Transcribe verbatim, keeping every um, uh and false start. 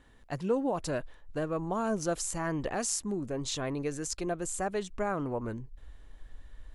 At low water, there were miles of sand as smooth and shining as the skin of a savage brown woman.